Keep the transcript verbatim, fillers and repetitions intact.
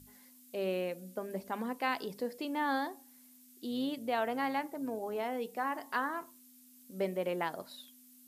eh, donde estamos acá y estoy obstinada y de ahora en adelante me voy a dedicar a vender helados.